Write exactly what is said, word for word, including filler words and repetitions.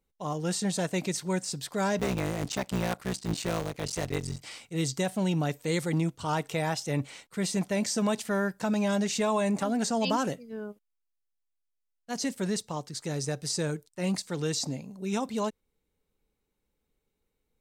Uh, listeners, I think it's worth subscribing and, and checking out Kristen's show. Like I said, it is, it is definitely my favorite new podcast. And Kristen, thanks so much for coming on the show and telling us all Thank about you. it. That's it for this Politics Guys episode. Thanks for listening. We hope you like